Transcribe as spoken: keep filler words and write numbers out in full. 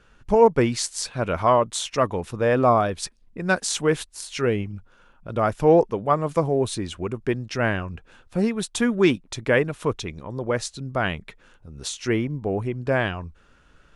Poor beasts had a hard struggle for their lives in that swift stream, and I thought that one of the horses would have been drowned, for he was too weak to gain a footing on the western bank, and the stream bore him down.